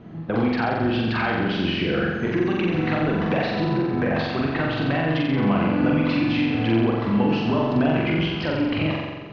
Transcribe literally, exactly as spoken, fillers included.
Then we Tigers and Tigresses share. If you're looking to become the best of the best when it comes to managing your money, let me teach you to do what most wealth managers tell you can't.